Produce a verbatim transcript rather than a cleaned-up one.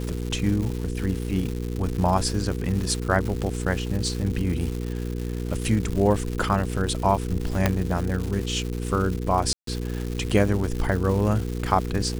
of two or three feet, with mosses of indescribable freshness and beauty. A few dwarf conifers often planted on their rich furred bosses, together with pyrola, coptis,